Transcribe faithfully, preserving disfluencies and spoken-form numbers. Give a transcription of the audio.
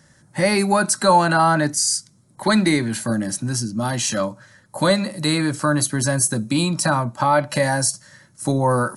Hey, what's going on? It's Quinn David Furness, and this is my show. Quinn David Furness presents the Beantown podcast for